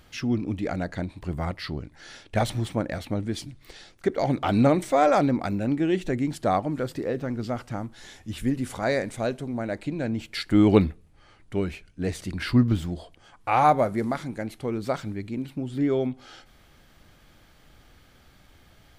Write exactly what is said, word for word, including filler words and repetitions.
Schulen und die anerkannten Privatschulen. Das muss man erstmal wissen. Es gibt auch einen anderen Fall an einem anderen Gericht. Da ging es darum, dass die Eltern gesagt haben, ich will die freie Entfaltung meiner Kinder nicht stören durch lästigen Schulbesuch. Aber wir machen ganz tolle Sachen. Wir gehen ins Museum,